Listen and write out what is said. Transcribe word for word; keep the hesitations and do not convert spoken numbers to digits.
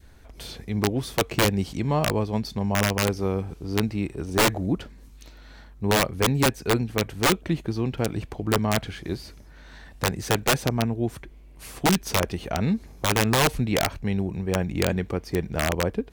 Im Berufsverkehr nicht immer, aber sonst normalerweise sind die sehr gut. Nur wenn jetzt irgendwas wirklich gesundheitlich problematisch ist, dann ist es besser, man ruft frühzeitig an, weil dann laufen die acht Minuten, während ihr an dem Patienten arbeitet.